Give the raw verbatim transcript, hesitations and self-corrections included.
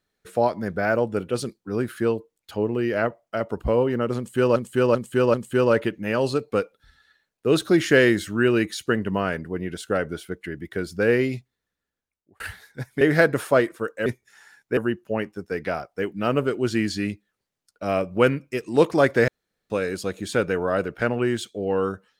fought and they battled that it doesn't really feel totally ap- apropos. You know, it doesn't feel, doesn't feel, doesn't feel, doesn't feel like it nails it. But those cliches really spring to mind when you describe this victory, because they they had to fight for every, every point that they got. They none of it was easy. Uh, when it looked like they had plays, like you said, they were either penalties or